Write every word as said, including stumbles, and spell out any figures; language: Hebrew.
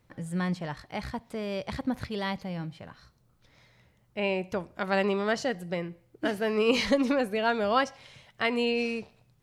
הזמן שלך. איך את, איך את מתחילה את היום שלך? טוב, אבל אני ממש אעצבן. אז אני, אני מזהירה מראש. אני